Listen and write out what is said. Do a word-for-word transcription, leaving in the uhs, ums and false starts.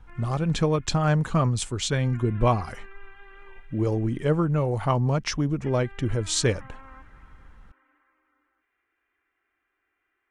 not until a time comes for saying goodbye will we ever know how much we would like to have said.